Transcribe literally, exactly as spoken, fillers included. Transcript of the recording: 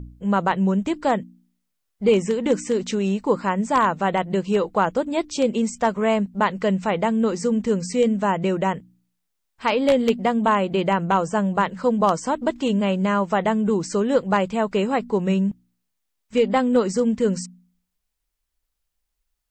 mà bạn muốn tiếp cận. Để giữ được sự chú ý của khán giả và đạt được hiệu quả tốt nhất trên Instagram, bạn cần phải đăng nội dung thường xuyên và đều đặn. Hãy lên lịch đăng bài để đảm bảo rằng bạn không bỏ sót bất kỳ ngày nào và đăng đủ số lượng bài theo kế hoạch của mình. Việc đăng nội dung thường xuyên